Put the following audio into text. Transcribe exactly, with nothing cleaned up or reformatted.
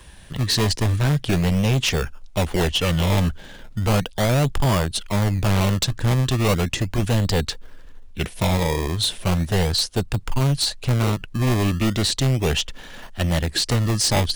exists a vacuum in nature, of which are none, but all parts are bound to come together to prevent it. It follows from this that the parts cannot really be distinguished, and that extended self